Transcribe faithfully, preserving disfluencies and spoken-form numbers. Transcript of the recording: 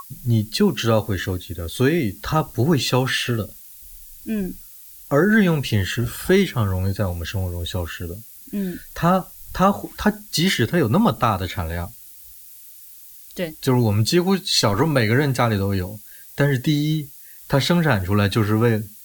你就知道会收集的，所以它不会消失的。嗯，而日用品是非常容易在我们生活中消失的。嗯，它它它即使它有那么大的产量，对，就是我们几乎小时候每个人家里都有，但是第一，它生产出来就是为